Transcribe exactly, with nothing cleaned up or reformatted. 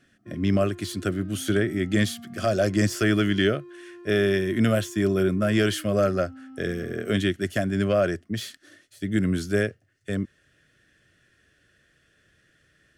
E, mimarlık için tabii bu süre e, genç hala genç sayılabiliyor. E, üniversite yıllarından yarışmalarla e, öncelikle kendini var etmiş. İşte günümüzde hem